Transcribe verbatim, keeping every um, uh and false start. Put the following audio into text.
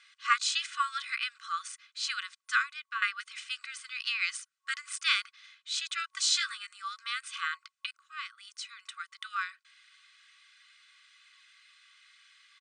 Had she followed her impulse, she would have darted by with her fingers in her ears, but instead, she dropped the shilling in the old man's hand and quietly turned toward the door.